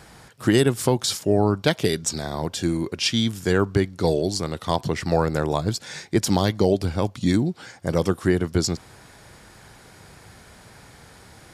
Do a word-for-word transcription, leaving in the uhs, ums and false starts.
creative folks for decades now to achieve their big goals and accomplish more in their lives. It's my goal to help you and other creative business